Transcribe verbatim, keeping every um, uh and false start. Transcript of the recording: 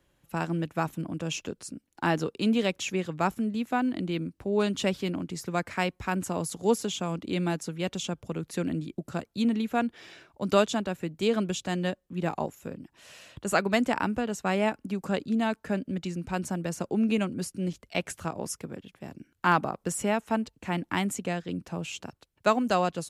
Fahren mit Waffen unterstützen. Also indirekt schwere Waffen liefern, indem Polen, Tschechien und die Slowakei Panzer aus russischer und ehemals sowjetischer Produktion in die Ukraine liefern und Deutschland dafür deren Bestände wieder auffüllen. Das Argument der Ampel, das war ja, die Ukrainer könnten mit diesen Panzern besser umgehen und müssten nicht extra ausgebildet werden. Aber bisher fand kein einziger Ringtausch statt. Warum dauert das